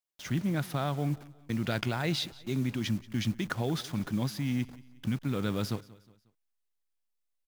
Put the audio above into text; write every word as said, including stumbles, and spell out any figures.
Streaming-Erfahrung, wenn du da gleich irgendwie durch einen durch ein Big Host von Knossi, Knüppel oder was auch